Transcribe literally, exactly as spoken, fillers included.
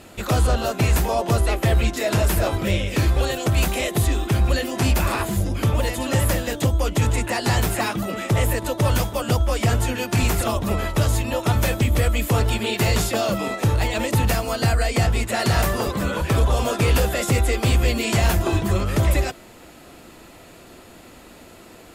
Because all of these robbers are very jealous of me. Wanna no be ketu, wanna no be powerful. Wanna to listen the top of duty talantaku. Let's say to call up all up yan to repeat talk. Plus you know I'm very very funky me then shovel. I am into that one la raya vitala book. Go como que lo feshete mi veni ya book.